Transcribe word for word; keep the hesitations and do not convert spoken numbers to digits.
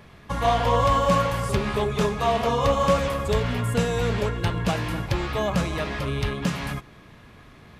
có hối xuân công yêu có hối